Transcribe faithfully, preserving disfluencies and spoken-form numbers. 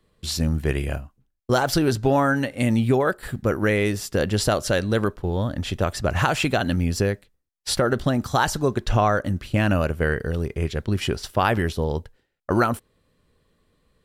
Zoom video. Lapsley was born in York, but raised uh, just outside Liverpool. And she talks about how she got into music, started playing classical guitar and piano at a very early age. I believe she was five years old. Around